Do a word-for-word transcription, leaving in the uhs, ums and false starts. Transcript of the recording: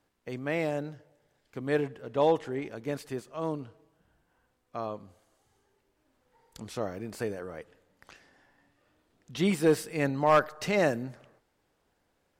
a man committed adultery against his own, um, I'm sorry, I didn't say that right. Jesus in Mark ten